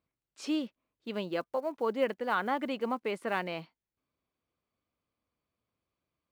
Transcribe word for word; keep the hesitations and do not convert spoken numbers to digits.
ச்சீ, இவன் எப்பவும் பொது இடத்துல அநாகரிகமா பேசுறானே.